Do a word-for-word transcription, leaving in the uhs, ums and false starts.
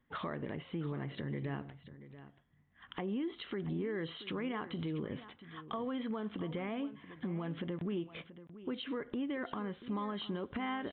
car that I see when I start it up. I used for years straight-out to-do list, always one for the day and one for the week, which were either on a smallish notepad